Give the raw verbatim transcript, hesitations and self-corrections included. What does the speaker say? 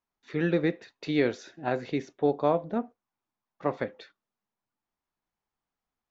filled with tears as he spoke of the Prophet.